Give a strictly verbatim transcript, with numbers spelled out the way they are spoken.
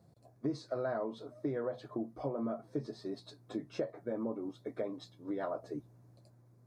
This allows theoretical polymer physicists to check their models against reality.